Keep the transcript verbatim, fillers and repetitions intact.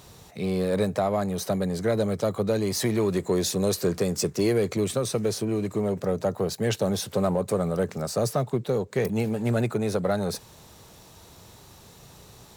i rentavanje u stambenim zgradama i tako dalje. I svi ljudi koji su nositelji te inicijative i ključne osobe su ljudi koji imaju upravo takve smještaje. Oni su to nam otvoreno rekli na sastanku i to je okej. Njima niko nije zabranio da se